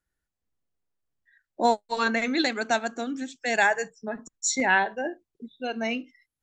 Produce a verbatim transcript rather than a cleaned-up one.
Oh, eu nem me lembro, eu estava tão desesperada, desnorteada, isso eu nem